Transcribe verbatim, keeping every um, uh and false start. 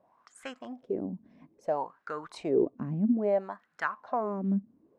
to say thank you. So go to I am Wim dot com